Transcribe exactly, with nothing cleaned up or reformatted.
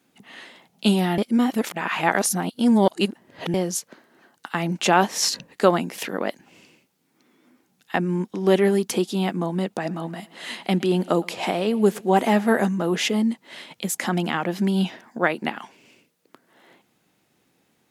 And it matter for det här såna inlåg is I'm just going through it. I'm literally taking it moment by moment and being okay with whatever emotion is coming out of me right now.